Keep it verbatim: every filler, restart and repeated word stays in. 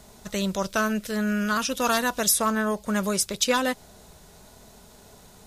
Foarte important în ajutorarea persoanelor cu nevoi speciale.